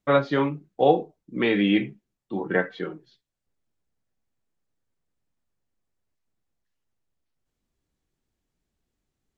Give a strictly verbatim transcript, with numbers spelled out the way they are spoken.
relación o medir tus reacciones.